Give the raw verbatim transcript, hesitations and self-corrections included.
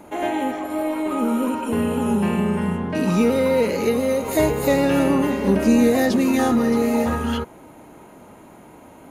Yeah, o que és minha mulher.